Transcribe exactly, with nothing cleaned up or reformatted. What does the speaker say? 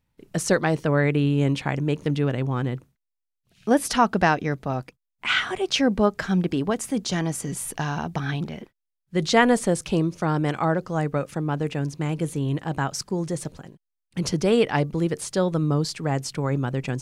assert my authority and try to make them do what I wanted. Let's talk about your book. How did your book come to be? What's the genesis uh, behind it? The genesis came from an article I wrote for Mother Jones Magazine about school discipline. And to date, I believe it's still the most read story Mother Jones